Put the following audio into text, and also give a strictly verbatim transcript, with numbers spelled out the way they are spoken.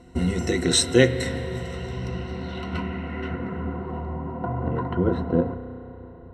And you take a stick and you twist it.